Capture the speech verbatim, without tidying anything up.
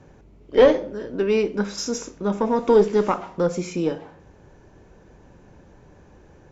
Eh, the the the four four two is near the C C ah